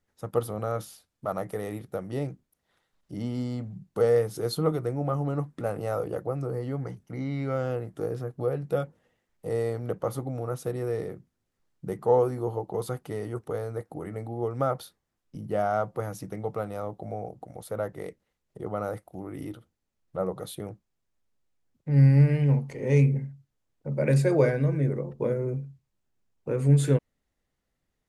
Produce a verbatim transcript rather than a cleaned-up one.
esas personas van a querer ir también. Y pues eso es lo que tengo más o menos planeado. Ya cuando ellos me escriban y todas esas vueltas, eh, le paso como una serie de, de códigos o cosas que ellos pueden descubrir en Google Maps. Y ya pues así tengo planeado cómo, cómo será que ellos van a descubrir la locación. Mm, ok. Me parece bueno, mi bro. Puede, puede funcionar.